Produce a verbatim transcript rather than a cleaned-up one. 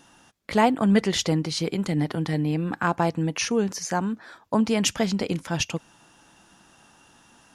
Klein- und mittelständische Internetunternehmen arbeiten mit Schulen zusammen, um die entsprechende Infrastruktur